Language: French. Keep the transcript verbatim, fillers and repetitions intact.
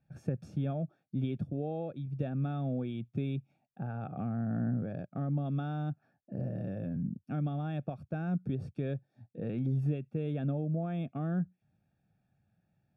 réception. Les trois, évidemment, ont été à un, un, moment, euh, un moment important puisque euh, ils étaient, il y en a au moins un